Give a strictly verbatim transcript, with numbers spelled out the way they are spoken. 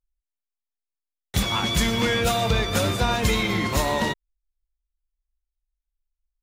I do it all because I'm evil.